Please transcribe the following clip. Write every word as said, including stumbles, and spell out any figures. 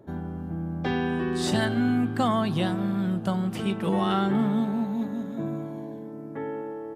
ฉันก็ยังต้องผิดหวัง